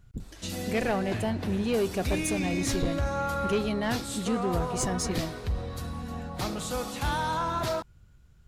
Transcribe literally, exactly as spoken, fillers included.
Gerra honetan milioika pertsona hil ziren, gehienak juduak izan ziren.